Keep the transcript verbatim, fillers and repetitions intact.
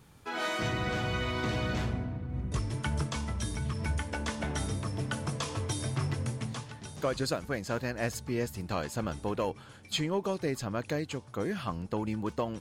各位早晨，歡迎收聽 S B S 電台新聞報道。全澳各地尋日繼續舉行悼念活動，